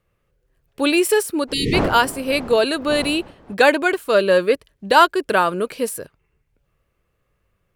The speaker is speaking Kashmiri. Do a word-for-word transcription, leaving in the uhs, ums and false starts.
پُلیٖسس مُطٲبِق آسِہے گولہٕ بٲری گڑبڑ پھٔہلٲوِتھ ڈاكہٕ تراونُک حِصہٕ ۔